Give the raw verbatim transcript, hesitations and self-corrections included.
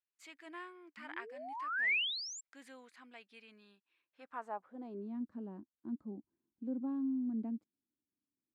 मोनसे गोनांथार आगाननि थाखाय गोजौ सामलायगिरिनि हेफाजाब होनायनि आंखालआ आंखौ लोरबां मोनदांथि